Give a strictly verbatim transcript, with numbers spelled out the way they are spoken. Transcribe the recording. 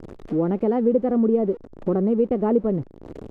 உனக்கெல்லாம் வீடு தர முடியாது. உடனே வீட்டை காலி பண்ணு.